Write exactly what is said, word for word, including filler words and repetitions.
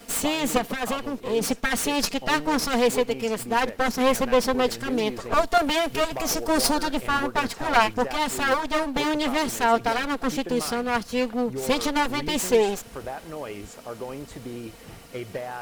precisa fazer com que esse paciente que está com a sua receita aqui na cidade possa receber seu medicamento. Ou também aquele que se consulta de forma particular, porque a saúde é um bem universal, está lá na Constituição, no artigo cento e noventa e seis.